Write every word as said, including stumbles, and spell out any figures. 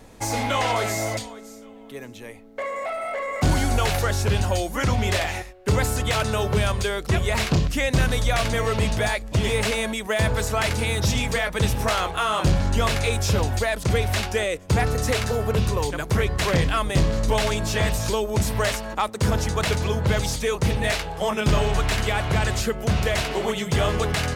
Some noise. Get him, Jay. Who you know fresher than Ho? Riddle me that. The rest of y'all know where I'm lyrically at. Can none of y'all mirror me back? Yeah, hear me rap, it's like hand G rapping his prime. I'm young H O, raps Grateful Dead. Back to take over the globe, now break bread. I'm in Boeing Jets, Global Express. Out the country, but the blueberries still connect. On the low, but the yacht got a triple deck. But when you young, what